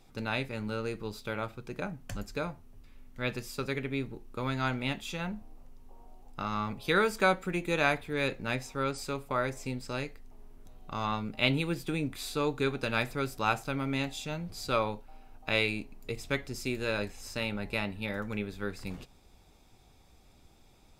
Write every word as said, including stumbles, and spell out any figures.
the knife, and Lily will start off with the gun. Let's go. Right, so they're going to be going on Mansion. Um, Hero's got pretty good accurate knife throws so far, it seems like. Um, and he was doing so good with the knife throws last time on Mansion, so I expect to see the same again here when he was versing.